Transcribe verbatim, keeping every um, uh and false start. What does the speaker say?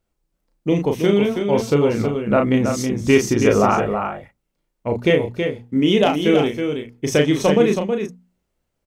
Lunko or Feurig. That means this is a lie. Okay. Okay. Mira Feurig. It's like if somebody somebody